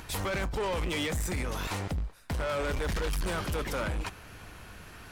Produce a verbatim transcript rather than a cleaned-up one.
переповнює сила, але депресняк тотальний.